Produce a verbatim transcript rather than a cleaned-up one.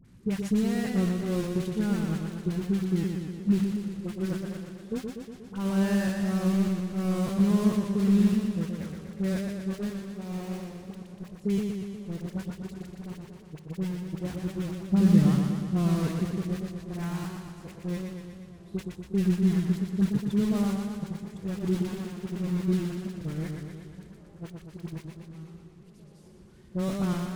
Jasně, počítá ale ono to není je to